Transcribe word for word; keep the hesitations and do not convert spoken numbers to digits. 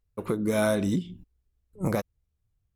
kw'eggaali nga